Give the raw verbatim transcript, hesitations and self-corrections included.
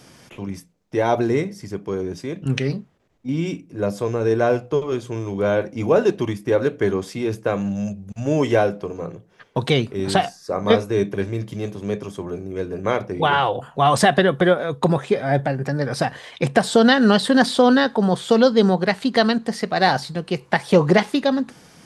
turisteable, si se puede decir. Ok. Y la zona del Alto es un lugar igual de turisteable, pero sí está mu- muy alto, hermano. Ok. O sea, Es a más de tres mil quinientos metros sobre el nivel del mar, te diré. wow, wow. O sea, pero, pero eh, como ge- a ver, para entender, o sea, esta zona no es una zona como solo demográficamente separada, sino que está geográficamente.